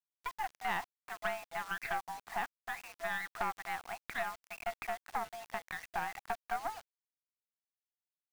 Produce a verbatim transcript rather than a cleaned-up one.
that the rain never troubles him, for he very prominently drills the entrance on the underside of the roof.